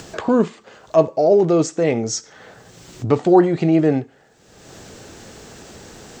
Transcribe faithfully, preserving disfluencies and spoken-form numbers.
Proof of all of those things before you can even